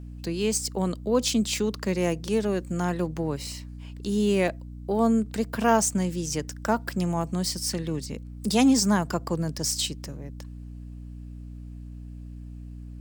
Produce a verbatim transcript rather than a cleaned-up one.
то есть он очень чутко реагирует на любовь. И он прекрасно видит, как к нему относятся люди. Я не знаю, как он это считывает.